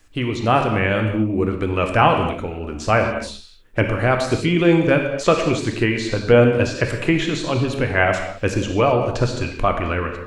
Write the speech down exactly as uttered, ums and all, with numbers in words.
He was not a man who would have been left out in the cold in silence, and perhaps the feeling that such was the case had been as efficacious on his behalf as his well-attested popularity.